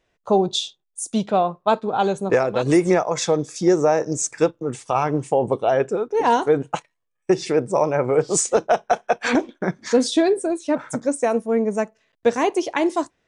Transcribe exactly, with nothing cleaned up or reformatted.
Coach, Speaker, was du alles noch Ja, da liegen ja auch schon vier Seiten Skript mit Fragen vorbereitet. Ja. Ich bin, ich bin sau nervös. Das Schönste ist, ich habe zu Christian vorhin gesagt, bereite dich einfach